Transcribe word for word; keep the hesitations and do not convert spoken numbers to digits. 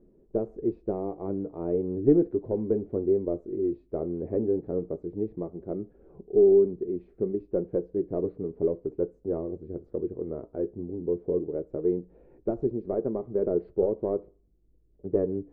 dass ich da an ein Limit gekommen bin von dem, was ich dann handeln kann und was ich nicht machen kann. Und ich für mich dann festgelegt habe, schon im Verlauf des letzten Jahres, ich hatte es glaube ich auch in einer alten Moonball-Folge bereits erwähnt, dass ich nicht weitermachen werde als Sportwart, denn